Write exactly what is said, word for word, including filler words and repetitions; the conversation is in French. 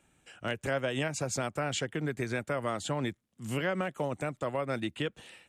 un travaillant, ça s'entend à chacune de tes interventions. On est vraiment content de t'avoir dans l'équipe.